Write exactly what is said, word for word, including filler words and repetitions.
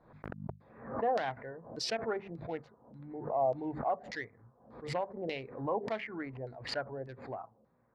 Thereafter, the separation points uh, move upstream, resulting in a low-pressure region of separated flow.